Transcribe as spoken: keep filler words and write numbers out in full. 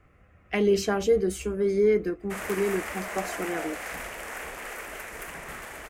Elle est chargée de surveiller et de contrôler le transport sur les routes.